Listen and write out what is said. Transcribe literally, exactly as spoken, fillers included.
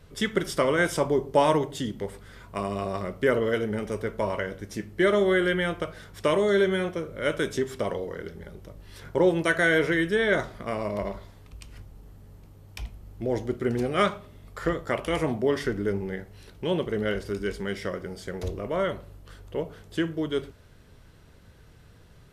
Тип представляет собой пару типов. Первый элемент этой пары – это тип первого элемента, второй элемент – это тип второго элемента. Ровно такая же идея может быть применена к кортежам большей длины. Ну, например, если здесь мы еще один символ добавим, то тип будет